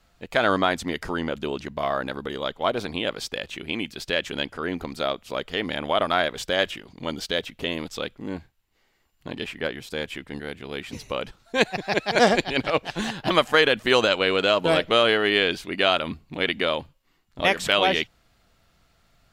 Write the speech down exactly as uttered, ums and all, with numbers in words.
It kind of reminds me of Kareem Abdul-Jabbar, and everybody like, why doesn't he have a statue? He needs a statue. And then Kareem comes out, it's like, hey, man, why don't I have a statue? When the statue came, it's like, eh, I guess you got your statue. Congratulations, bud. You know, I'm afraid I'd feel that way with Elba. Right. Like, well, here he is. We got him. Way to go. Oh, Next your bellyache.